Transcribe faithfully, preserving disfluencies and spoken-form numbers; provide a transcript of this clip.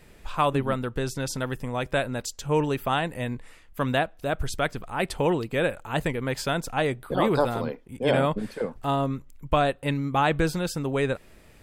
how they run their business and everything like that, and that's totally fine. And from that that perspective, I totally get it. I think it makes sense. I agree yeah, with definitely. them. You yeah, know, me too. Um, but in my business and the way that